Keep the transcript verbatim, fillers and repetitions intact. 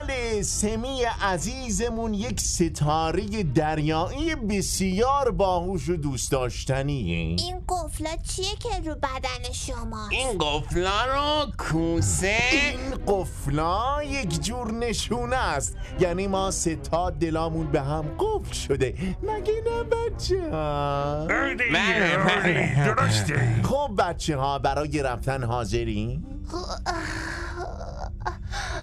بله سمی عزیزمون یک ستاره دریایی بسیار باهوش و دوست داشتنیه. این قفلا چیه که رو بدن شماست؟ این قفلا رو کوسه. این قفلا یک جور نشونه است، یعنی ما سه تا دلامون به هم قفل شده، مگه نه بچه ها؟ بله بله درسته. خب بچه ها برای رفتن حاضری؟